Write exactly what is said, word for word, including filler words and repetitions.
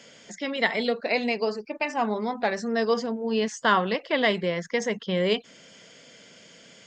Es que mira, el, lo que- el negocio que pensamos montar es un negocio muy estable, que la idea es que se quede